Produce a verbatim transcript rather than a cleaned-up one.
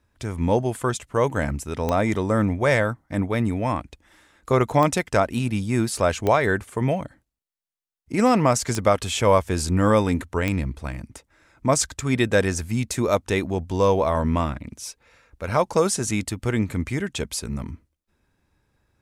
mobile-first programs that allow you to learn where and when you want. Go to quantic.edu slash wired for more. Elon Musk is about to show off his Neuralink brain implant. Musk tweeted that his V two update will blow our minds. But how close is he to putting computer chips in them?